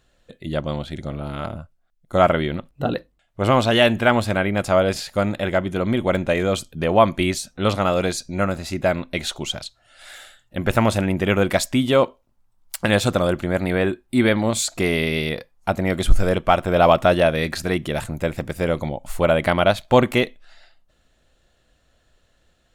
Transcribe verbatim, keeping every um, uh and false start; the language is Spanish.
y ya podemos ir con la, con la review, ¿no? Dale. Pues vamos allá, entramos en harina, chavales, con el capítulo mil cuarenta y dos de One Piece. Los ganadores no necesitan excusas. Empezamos en el interior del castillo, en el sótano del primer nivel, y vemos que ha tenido que suceder parte de la batalla de X-Drake y la gente del C P cero como fuera de cámaras, porque